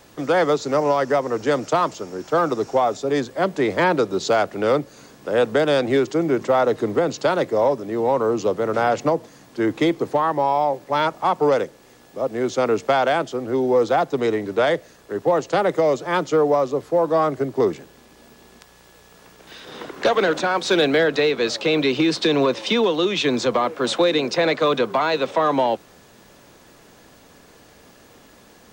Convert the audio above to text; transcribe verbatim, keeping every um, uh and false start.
Jim Davis and Illinois Governor Jim Thompson returned to the Quad Cities empty-handed this afternoon. They had been in Houston to try to convince Tenneco, the new owners of International, to keep the Farmall plant operating. But News Center's Pat Anson, who was at the meeting today, reports Tenneco's answer was a foregone conclusion. Governor Thompson and Mayor Davis came to Houston with few illusions about persuading Tenneco to buy the Farmall.